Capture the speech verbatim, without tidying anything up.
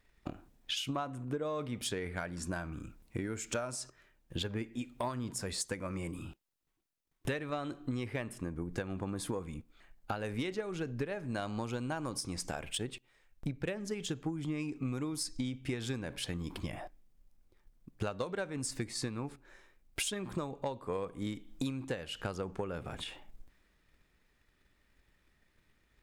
Szmat drogi przejechali z nami. Już czas, żeby i oni coś z tego mieli. Terwan niechętny był temu pomysłowi, ale wiedział, że drewna może na noc nie starczyć i prędzej czy później mróz i pierzynę przeniknie. Dla dobra więc swych synów przymknął oko i im też kazał polewać.